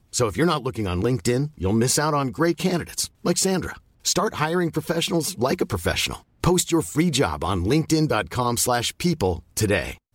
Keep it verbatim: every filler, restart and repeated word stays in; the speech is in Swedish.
So if you're not looking on LinkedIn, you'll miss out on great candidates like Sandra. Start hiring professionals like a professional. Post your free job on linkedin dot com slash people today.